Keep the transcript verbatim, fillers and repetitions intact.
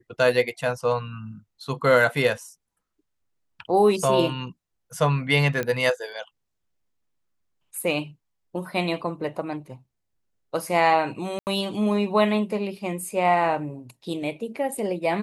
disfrutar de Jackie Chan son sus coreografías. Uy, sí, Son, son bien entretenidas de ver. sí, un genio completamente. O sea, muy, muy buena inteligencia mm, cinética se le llama.